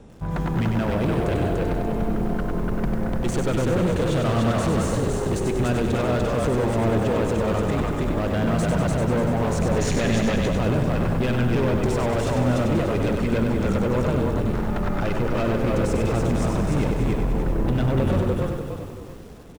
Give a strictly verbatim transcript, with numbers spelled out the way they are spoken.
من نوعية الهدف. بسبب ذلك شرع مرسوم باستكمال الجهاد حصوله على الجواز العراقي بعد أن أصبحت أبواب معسكر إسكاني مرجحة له يمن جوال تسعة وعشرين ربيع بتمثيل المنتدى الوطني، حيث قال في تصريحات صحفية إنه لم